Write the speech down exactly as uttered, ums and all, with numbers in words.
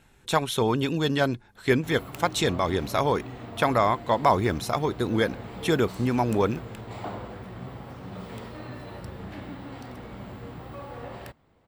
Trong số những nguyên nhân khiến việc phát triển bảo hiểm xã hội, trong đó có bảo hiểm xã hội tự nguyện, chưa được như mong muốn.